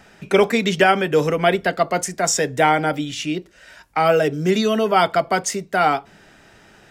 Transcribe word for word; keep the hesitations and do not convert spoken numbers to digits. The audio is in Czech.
Kroky, když dáme dohromady, ta kapacita se dá navýšit, ale milionová kapacita